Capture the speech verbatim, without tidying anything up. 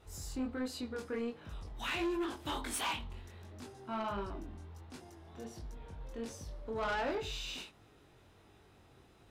Super, super pretty. Why are you not focusing? Um, this, this blush